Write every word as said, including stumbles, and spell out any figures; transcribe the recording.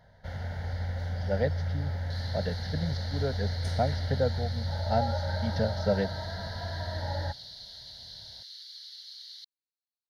Saretzky war der Zwillingsbruder des Gesangspädagogen Hans-Dieter Saretzky.